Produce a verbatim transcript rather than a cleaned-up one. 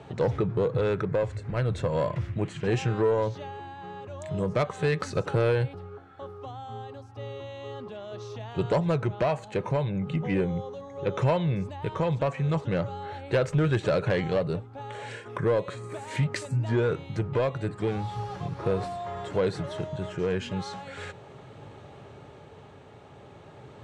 Wird auch geb äh, gebufft. Minotaur, Motivation Roar. Nur Bugfix, okay. Wird doch mal gebufft. Ja komm, gib ihm. Ja komm, ja komm, buff ihn noch mehr. Der hat's nötig, der Akai gerade. Grog, fix the, the bug that going cause twice situations.